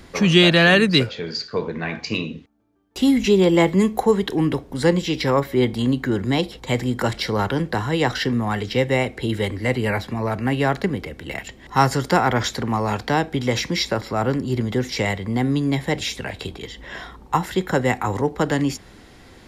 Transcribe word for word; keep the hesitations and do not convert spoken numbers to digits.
hüceyrələridir. T hüceyrələrinin COVID on doqquza necə cavab verdiyini görmək tədqiqatçıların daha yaxşı müalicə və peyvəndlər yaratmalarına yardım edə bilər. Hazırda araşdırmalarda Birləşmiş Ştatların iyirmi dörd şəhərindən min nəfər iştirak edir. Afrika və Avropadan isə